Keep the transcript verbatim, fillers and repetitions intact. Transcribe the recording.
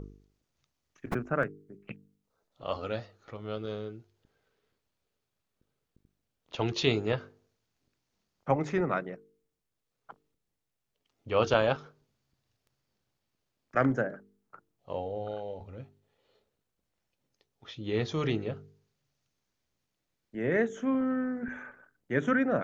지금 살아있지. 아, 그래? 그러면은 정치인이야? 정치인은 아니야. 여자야? 남자야. 어, 그래? 혹시 예술인이야? 예술, 예술인은